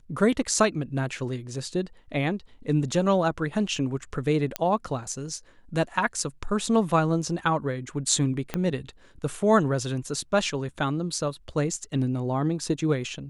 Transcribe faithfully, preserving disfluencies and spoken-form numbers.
Great excitement naturally existed, and, in the general apprehension which pervaded all classes, that acts of personal violence and outrage would soon be committed, the foreign residents especially found themselves placed in an alarming situation.